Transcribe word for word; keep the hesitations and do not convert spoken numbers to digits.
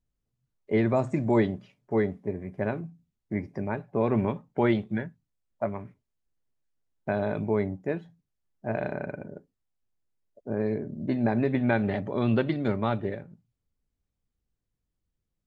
Airbus değil, Boeing. Boeing'tir bir Kerem. Büyük ihtimal. Doğru mu? Boeing mi? Tamam. Ee, Boeing'tir. Ee, e, bilmem ne bilmem ne. Onu da bilmiyorum abi ya.